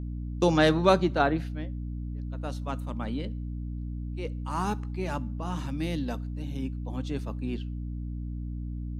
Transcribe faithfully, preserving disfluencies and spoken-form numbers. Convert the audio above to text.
تو محبوبہ کی تعریف میں ایک قطع سماعت فرمائیے کہ آپ کے ابا ہمیں لگتے ہیں ایک پہنچے فقیر،